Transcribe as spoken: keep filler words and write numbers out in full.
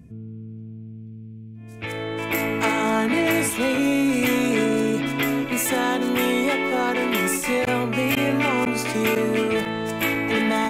Honestly, inside of me, a part of me still belongs to you. And I